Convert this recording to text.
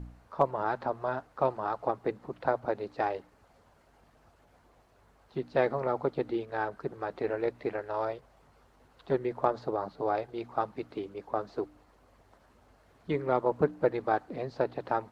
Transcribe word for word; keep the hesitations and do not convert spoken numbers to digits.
เข้ามาหาธรรมะเข้ามาหาความเป็นพุทธะภายในใจจิตใจของเราก็จะดีงามขึ้นมาทีละเล็กทีละน้อยจนมีความสว่างไสวมีความปิติมีความสุขยิ่งเราประพฤติปฏิบัติเห็นสัจธรรม